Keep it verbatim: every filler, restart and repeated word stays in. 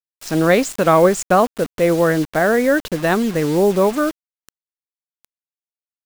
and race that always felt that they were inferior to them they ruled over?